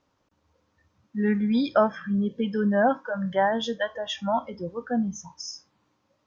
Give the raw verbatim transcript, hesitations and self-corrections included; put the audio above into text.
Le lui offre une épée d'honneur comme gage d'attachement et de reconnaissance.